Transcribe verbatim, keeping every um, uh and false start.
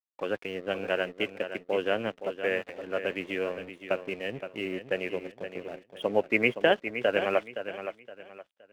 cosa que ens han garantit que s'hi posen a fer la revisió pertinent i tenir-ho més controlat. Som optimistes, estarem a l'espera.